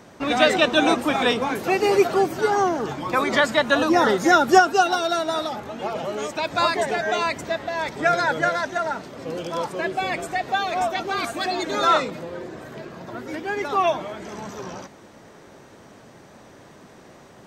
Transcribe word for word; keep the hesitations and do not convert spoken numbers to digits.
Can we just get the look quickly? Federico, viens. Can we just get the look, viens, please? Viens, viens, viens là, là, là, là. Step back, step back, step back. Viens là, viens là, viens là. Step back, step back, step back. What are you doing? Federico.